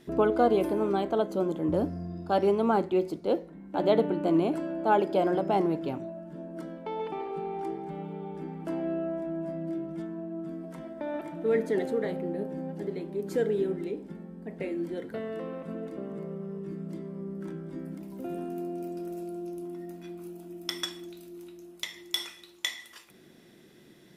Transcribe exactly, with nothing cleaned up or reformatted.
ഇപ്പോൾ കറിയൊക്കെ നന്നായി തിളച്ച് വന്നിട്ടുണ്ട്. കറിയൊന്ന് മാറ്റി വെച്ചിട്ട് അതേ അടുപ്പിൽ തന്നെ താളിക്കാനുള്ള പാൻ വയ്ക്കാം. വെളിച്ചെണ്ണ ചൂടായിട്ടുണ്ട്. അതിലേക്ക് ചെറിയ ഉള്ളി കട്ട് ചെയ്ത് ചേർക്കാം.